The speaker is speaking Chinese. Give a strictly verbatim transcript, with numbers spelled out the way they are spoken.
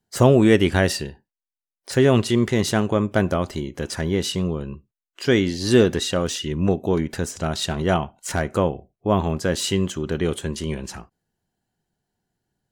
从五月底开始，车用晶片相关半导体的产业新闻最热的消息莫过于特斯拉想要采购万宏在新竹的六寸晶圆厂。